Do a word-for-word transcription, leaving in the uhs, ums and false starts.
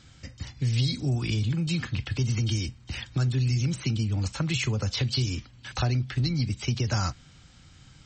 V O A 룽진 큰게 벽에 되는 게 만들 리림 생기 용라 삼주 쇼다 첩지 다른 표는 입이 세 개다.